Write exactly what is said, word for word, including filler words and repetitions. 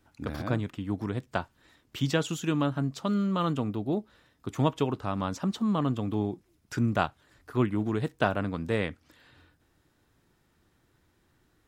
그러니까 네. 북한이 이렇게 요구를 했다. 비자 수수료만 한 천만 원 정도고 그 종합적으로 다 아마 한 삼천만 원 정도 든다. 그걸 요구를 했다라는 건데